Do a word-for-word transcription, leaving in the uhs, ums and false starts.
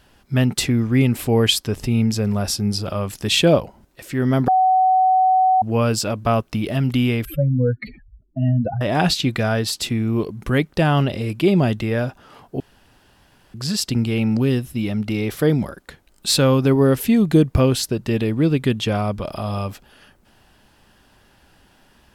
meant to reinforce the themes and lessons of the show. If you remember, it was about the M D A framework, and I asked you guys to break down a game idea or existing game with the M D A framework. So there were a few good posts that did a really good job of